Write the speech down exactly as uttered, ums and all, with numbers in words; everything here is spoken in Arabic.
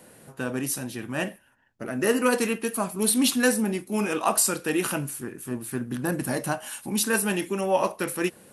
باريس سان جيرمان. فالانديه دلوقتي اللي بتدفع فلوس مش لازم أن يكون الاكثر تاريخا في في في البلدان بتاعتها، ومش لازم أن يكون هو اكتر فريق